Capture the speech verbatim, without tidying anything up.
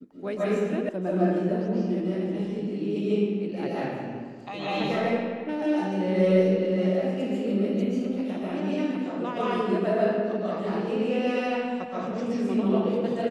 كويس جدا، فما بنقدرش نعمل حته الايه الاكل. أيوه. الحاجه ان الاكل اللي انت بتضحكي عليه هتطلعي الجبل، تقضي عليه، هتروحي تشوفي مناظر